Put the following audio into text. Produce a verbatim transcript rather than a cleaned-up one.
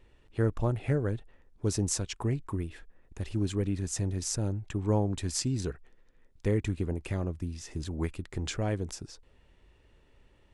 Hereupon Herod was in such great grief that he was ready to send his son to Rome to Caesar, there to give an account of these his wicked contrivances.